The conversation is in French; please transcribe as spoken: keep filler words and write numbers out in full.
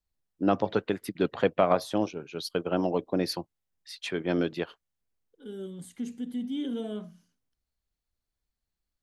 n'importe quel type de préparation, je, je serais vraiment reconnaissant, si tu veux bien me dire. Euh, ce que je peux te dire, euh,